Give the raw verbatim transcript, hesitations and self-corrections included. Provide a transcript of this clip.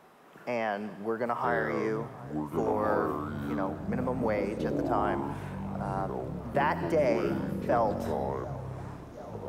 and we're going to hire you for, you know, minimum wage at the time. Uh, that day felt